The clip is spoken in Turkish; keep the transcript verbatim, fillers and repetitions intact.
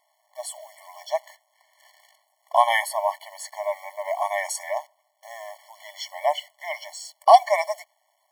nasıl uydurulacak? Anayasa Mahkemesi kararlarına ve anayasaya e, bu gelişmeler göreceğiz. Ankara'da